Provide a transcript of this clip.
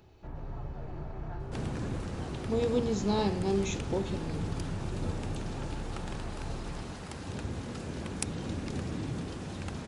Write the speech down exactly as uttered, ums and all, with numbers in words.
Мы его не знаем, нам еще похер.